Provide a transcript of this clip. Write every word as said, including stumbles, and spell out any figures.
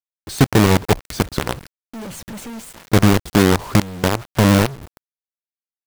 psykolog och sexolog. Yes, precis. För du också skydda henne?